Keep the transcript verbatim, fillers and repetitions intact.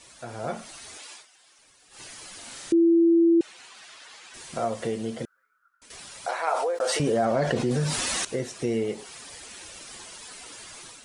Ajá. Ah, ok, níquel. Ajá, bueno, sí, ahora que piensas, este...